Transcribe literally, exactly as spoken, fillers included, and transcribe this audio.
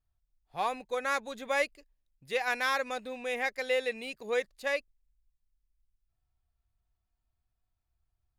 हम कोना बुझबैक जे अनार मधुमेहक लेल नीक होयत छैक?